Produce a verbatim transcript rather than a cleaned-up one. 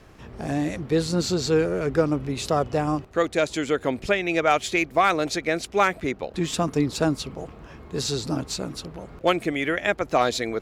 Uh, businesses are, are going to be starved down. Protesters are complaining about state violence against black people. Do something sensible. This is not sensible. One commuter empathizing with